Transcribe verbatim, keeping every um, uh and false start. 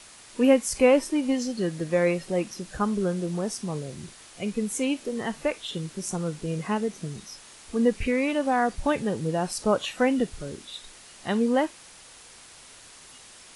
We had scarcely visited the various lakes of Cumberland and Westmoreland, and conceived an affection for some of the inhabitants, when the period of our appointment with our Scotch friend approached, and we left